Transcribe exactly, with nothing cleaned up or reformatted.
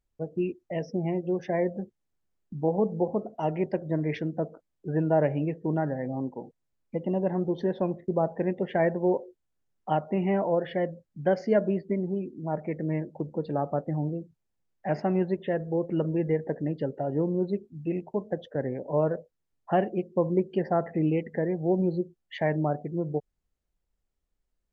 बाकी ऐसे हैं जो शायद बहुत बहुत आगे तक, जनरेशन तक जिंदा रहेंगे, सुना जाएगा उनको। लेकिन अगर हम दूसरे सॉन्ग्स की बात करें तो शायद वो आते हैं और शायद दस या बीस दिन ही मार्केट में खुद को चला पाते होंगे। ऐसा म्यूजिक शायद बहुत लंबी देर तक नहीं चलता। जो म्यूजिक दिल को टच करे और हर एक पब्लिक के साथ रिलेट करे, वो म्यूजिक शायद मार्केट में बहुत